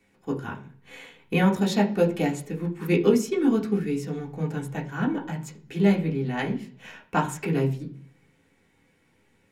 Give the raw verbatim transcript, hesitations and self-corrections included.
programme. Et entre chaque podcast, vous pouvez aussi me retrouver sur mon compte Instagram arobase be lively life, parce que la vie,